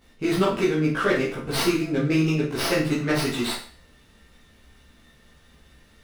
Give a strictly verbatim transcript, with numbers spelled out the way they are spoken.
He has not given me credit for perceiving the meaning of the scented messages.